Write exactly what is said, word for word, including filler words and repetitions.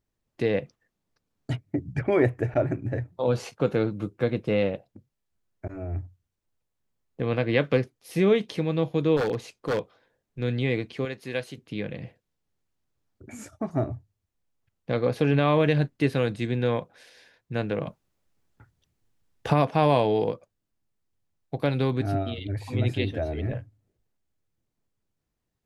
で、どうやって貼るんだよ。おしっことぶっかけて、うん。でもなんかやっぱ強い獣ほどおしっこの匂いが強烈らしいっていうよね。そうなの。だからそれの縄張り張って、その自分の、なんだろう、パ、パワーを他の動物ああ、になんかコミュニケーションするみたいな。